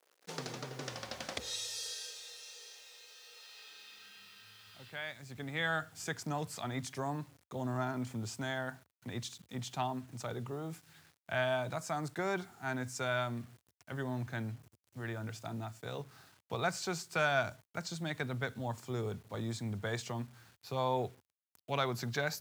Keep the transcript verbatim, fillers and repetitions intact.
Okay, as you can hear, six notes on each drum going around from the snare and each each tom inside a groove. Uh, that sounds good, and it's um, everyone can really understand that feel. But let's just uh, let's just make it a bit more fluid by using the bass drum. So what I would suggest